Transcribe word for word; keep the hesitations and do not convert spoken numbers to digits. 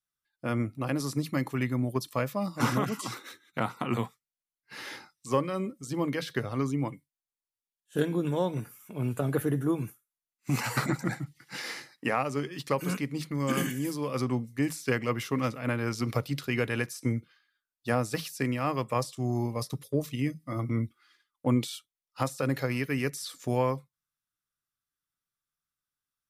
Ähm, nein, es ist nicht mein Kollege Moritz Pfeiffer. Hallo Moritz. Ja, hallo. Sondern Simon Geschke. Hallo Simon. Schönen guten Morgen und danke für die Blumen. Ja, also ich glaube, das geht nicht nur mir so. Also du giltst ja, glaube ich, schon als einer der Sympathieträger der letzten, ja, sechzehn Jahre warst du, warst du Profi ähm, und hast deine Karriere jetzt vor